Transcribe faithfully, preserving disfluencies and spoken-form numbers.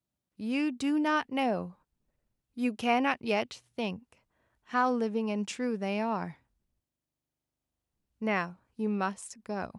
You do not know, you cannot yet think, how living and true they are. Now you must go.